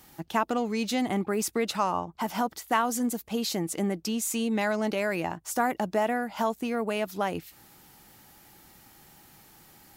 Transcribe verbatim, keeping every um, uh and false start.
Capital Region and Bracebridge Hall have helped thousands of patients in the D C, Maryland area start a better, healthier way of life.